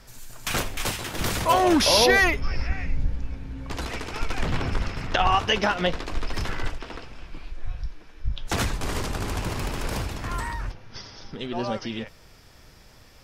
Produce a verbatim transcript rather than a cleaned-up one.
Oh, oh shit! Oh, they got me. Maybe there's my T V.